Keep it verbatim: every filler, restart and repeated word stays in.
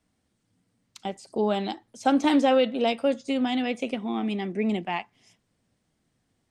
at school, and sometimes I would be like, "Coach, do you mind if I take it home? I mean, I'm bringing it back."